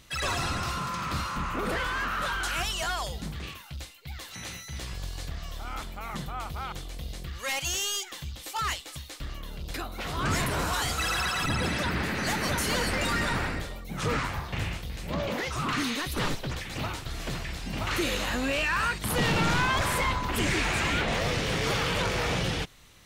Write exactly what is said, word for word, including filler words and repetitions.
K O! Ready? Fight! Come on! Level one! Level two! Get away, Oxygen!